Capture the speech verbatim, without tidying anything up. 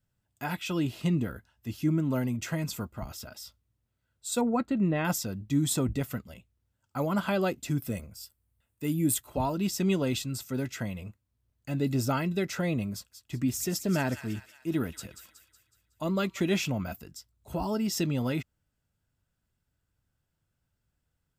actually hinder the human learning transfer process. So what did NASA do so differently? I want to highlight two things. They used quality simulations for their training, and they designed their trainings to be systematically iterative. Unlike traditional methods, quality simulation